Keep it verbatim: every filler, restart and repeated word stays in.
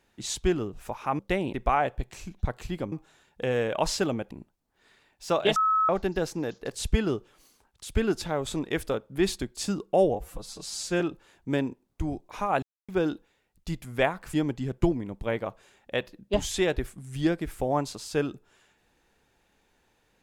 i spillet for ham. Dagen, det er bare et par, kl- par klikker, øh, også selvom at den. Så yeah. altså, er jo den der sådan, at, at spillet, spillet tager jo sådan efter et vist stykke tid over for sig selv, men du har alligevel dit værk via med de her dominobrikker, at yeah. du ser det virke foran sig selv.